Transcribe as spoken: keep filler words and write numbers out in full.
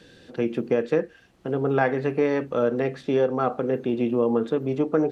થઈ ચૂક્યા છે અને મને લાગે છે કે નેક્સ્ટ યરમાં આપણને તેજી જોવા મળશે. બીજું પણ